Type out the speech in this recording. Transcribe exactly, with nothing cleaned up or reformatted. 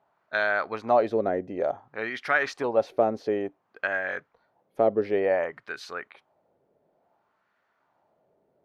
uh, was not his own idea. Uh, he's trying to steal this fancy uh, Fabergé egg that's like